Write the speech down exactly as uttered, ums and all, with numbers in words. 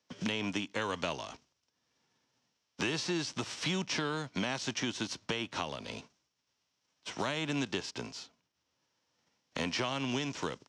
named the Arabella. This is the future Massachusetts Bay Colony. It's right in the distance. And John Winthrop